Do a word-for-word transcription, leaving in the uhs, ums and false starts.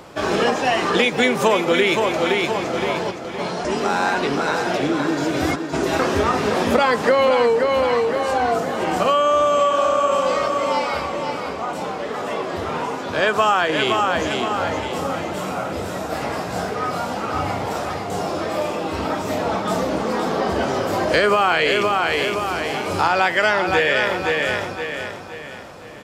Lì, qui in fondo, lì. lì. Franco! Oh! E vai! E vai! E vai! E vai! Alla grande! Alla grande.